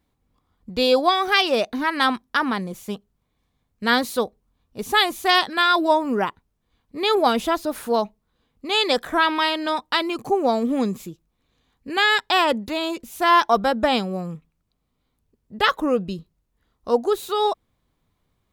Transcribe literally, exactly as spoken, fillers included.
de wɔn ha yɛ hanam ama ne se. Nanso, ɛsiane sɛ na wɔn wura ne wɔn hwɛsofoɔ ne ne kraman no ani ku wɔn ho nti, na ɛɛden sɛ ɔbɛbɛn wɔn. Da koro bi, ogu so